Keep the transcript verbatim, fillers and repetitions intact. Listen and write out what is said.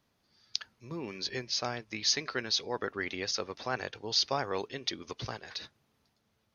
Moons inside the synchronous orbit radius of a planet will spiral into the planet.